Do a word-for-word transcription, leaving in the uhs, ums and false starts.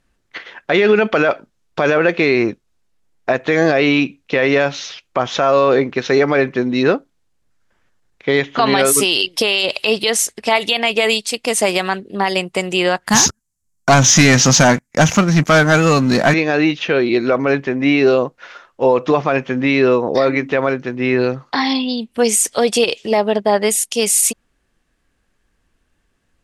¿Hay alguna pala- palabra que ah, tengan ahí que hayas pasado en que se haya malentendido? ¿Que hayas ¿Cómo tenido algún... así? Que ellos, que alguien haya dicho y que se haya man- malentendido acá. S- Así es, o sea, ¿has participado en algo donde alguien ha dicho y lo ha malentendido? ¿O tú has malentendido? ¿O alguien te ha malentendido? Ay, pues oye, la verdad es que sí.